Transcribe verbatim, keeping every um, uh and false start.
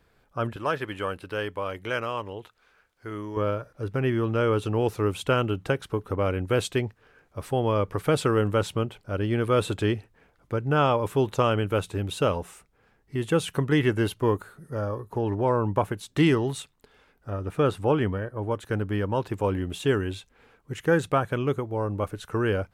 I'm delighted to be joined today by Glenn Arnold, who, uh, as many of you will know, is an author of standard textbook about investing, a former professor of investment at a university, but now a full-time investor himself. He's just completed this book uh, called Warren Buffett's Deals, uh, the first volume of what's going to be a multi-volume series, which goes back and look at Warren Buffett's career